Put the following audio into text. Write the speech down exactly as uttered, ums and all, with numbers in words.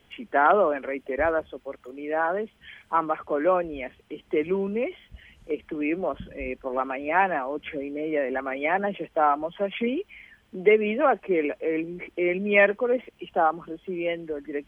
citado en reiteradas oportunidades, ambas colonias. Este lunes estuvimos eh, por la mañana, ocho y media de la mañana, ya estábamos allí, debido a que el, el, el miércoles estábamos recibiendo el director